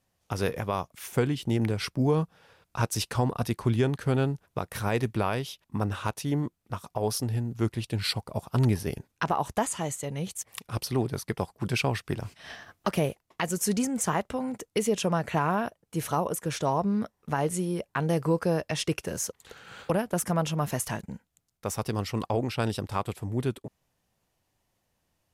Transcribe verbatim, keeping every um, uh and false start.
Also er war völlig neben der Spur, hat sich kaum artikulieren können, war kreidebleich. Man hat ihm nach außen hin wirklich den Schock auch angesehen. Aber auch das heißt ja nichts. Absolut, es gibt auch gute Schauspieler. Okay, also zu diesem Zeitpunkt ist jetzt schon mal klar, die Frau ist gestorben, weil sie an der Gurke erstickt ist. Oder? Das kann man schon mal festhalten. Das hatte man schon augenscheinlich am Tatort vermutet.